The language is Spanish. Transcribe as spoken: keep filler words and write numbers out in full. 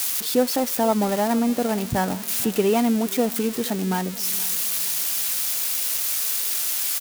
religiosa estaba moderadamente organizada y creían en muchos espíritus animales.